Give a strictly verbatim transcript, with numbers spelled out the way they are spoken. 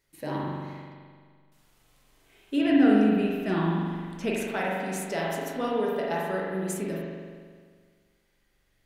film. Even though U V film takes quite a few steps, it's well worth the effort when you see the